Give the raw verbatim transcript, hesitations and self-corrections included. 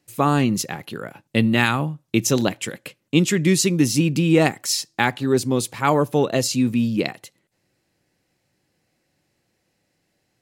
finds Acura. And now it's electric. Introducing the Z D X, Acura's most powerful S U V yet.